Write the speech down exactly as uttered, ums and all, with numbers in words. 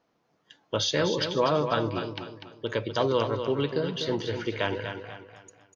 La seu es trobava a Bangui, la capital de la República Centreafricana.